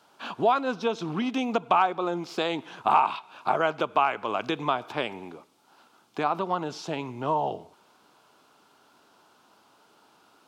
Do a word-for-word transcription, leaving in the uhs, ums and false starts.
One is just reading the Bible and saying, ah, I read the Bible, I did my thing. The other one is saying, no.